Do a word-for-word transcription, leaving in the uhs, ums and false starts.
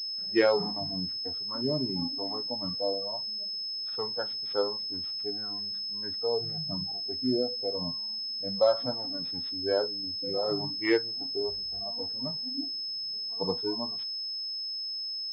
Y algunas modificaciones mayores, y como he comentado, ¿no? Son casi que sabemos que tienen una historia, están protegidas, pero en base a la necesidad de mitigar algún riesgo que pueda afectar a una persona, procedemos